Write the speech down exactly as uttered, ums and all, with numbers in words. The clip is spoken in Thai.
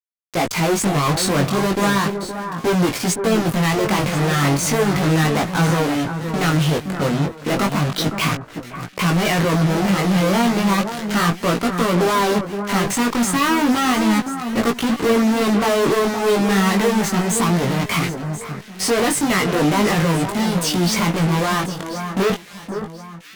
จะใช้สมองส่วนที่เรียกว่า limbic system นะคะในการทำงานซึ่งทำงานแบบอารมณ์นำเหตุผลและก็ความคิดค่ะทำให้อารมณ์หุนหันพลันนะคะหากโกรธก็โกรธไวหากเศร้าก็เศร้ามากนะคะแล้วก็คิดวนเวียนไปวนเวียนมาเรื่องซ้ำๆอย่างนี้ค่ะส่วนลักษณะเด่นด้านอารมณ์ที่ชี้ชัดนะคะว่า